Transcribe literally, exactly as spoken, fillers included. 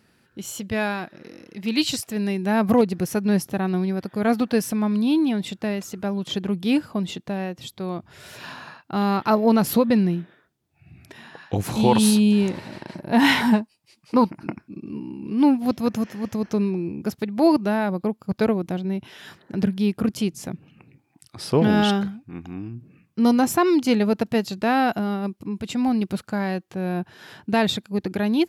из себя величественный, да, вроде бы, с одной стороны, у него такое раздутое самомнение, он считает себя лучше других, он считает, что а, а он особенный. Of course. И... Ну, ну вот, вот, вот, вот, вот он, Господь Бог, да, вокруг которого должны другие крутиться. Солнышко. А, угу. Но на самом деле, вот опять же, да, почему он не пускает дальше какой-то границ,